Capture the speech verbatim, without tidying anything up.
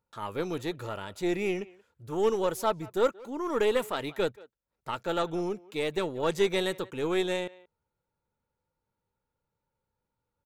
हांवें म्हजें घराचें रीण दोन वर्सां भितर करून उडयलें फारीकत, ताका लागून केदें वजें गेलें तकलेवयलें.